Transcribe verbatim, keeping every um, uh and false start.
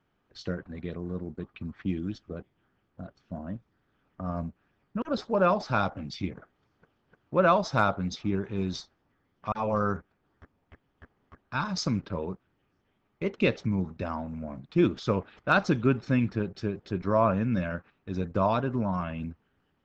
starting to get a little bit confused, but that's fine. Um, notice what else happens here. What else happens here is our asymptote, it gets moved down one too. So that's a good thing to, to, to draw in there, is a dotted line